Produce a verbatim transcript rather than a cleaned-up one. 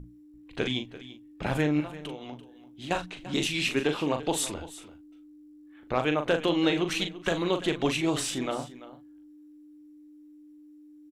který právě na tom, jak Ježíš vydechl naposled, právě na této nejhlubší temnotě Božího Syna,